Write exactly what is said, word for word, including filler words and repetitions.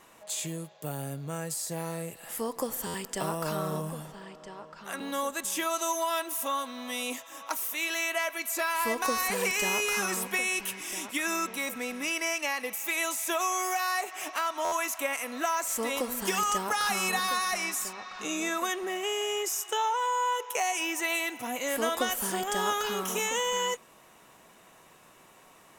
You by my side, Vocalfy dot com. Oh, I know that you're the one for me. I feel it every time Vocalfy. I hear you speak. You give me meaning and it feels so right. I'm always getting lost Vocalfy. in your bright eyes. You and me stargazing, biting on my tongue.